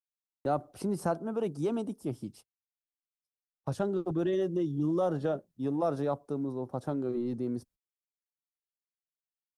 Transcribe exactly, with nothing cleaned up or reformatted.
Ya şimdi serpme börek yemedik ya hiç. Paçanga böreğine de yıllarca yıllarca yaptığımız o paçanga yediğimiz